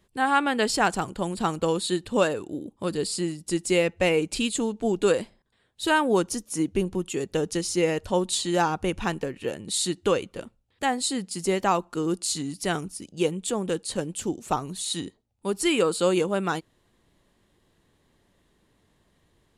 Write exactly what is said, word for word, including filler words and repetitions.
那他们的下场通常都是退伍，或者是直接被踢出部队。虽然我自己并不觉得这些偷吃啊背叛的人是对的，但是直接到革职这样子严重的惩处方式，我自己有时候也会蛮